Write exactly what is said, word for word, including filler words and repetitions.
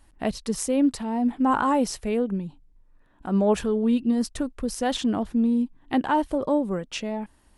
At the same time my eyes failed me. A mortal weakness took possession of me, and I fell over a chair.